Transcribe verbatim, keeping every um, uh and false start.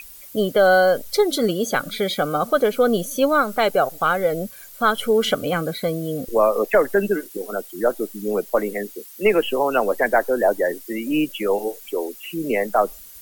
你的政治理想是什么，或者说你希望代表华人发出什么样的声音？我跳入政治的时候呢，主要就是因为 Pauline Hanson。那个时候呢，我相信大家都了解，是一九九七年到